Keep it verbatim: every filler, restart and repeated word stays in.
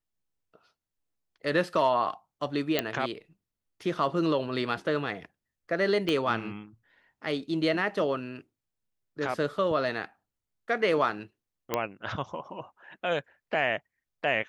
Elder Scrolls Oblivion นะพี่ที่เขาเพิ่งลงรีมาสเตอร์ใหม่อ่ะก็ได้เล่น Day วัน ไอ Indiana Jones The Circle อะไรน่ะก็ Day วันวันเออแต่แต่